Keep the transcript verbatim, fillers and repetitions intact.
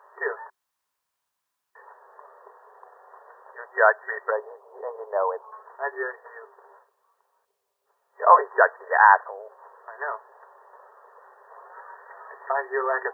two. You judge me, Fred, and you know it. I judge you. You always judge me, you asshole. I know. I find you like a